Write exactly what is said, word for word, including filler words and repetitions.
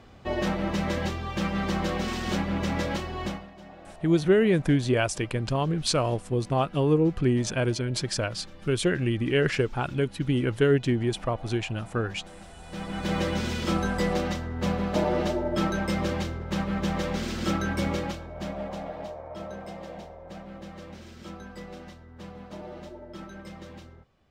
He was very enthusiastic, and Tom himself was not a little pleased at his own success, for certainly the airship had looked to be a very dubious proposition at first.